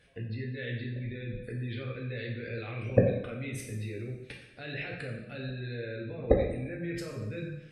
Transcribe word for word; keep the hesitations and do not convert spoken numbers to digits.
ديال ديال الوداد اللي جر اللاعب العرجون بالقميص ديالو. الحكم البارودي لم يتردد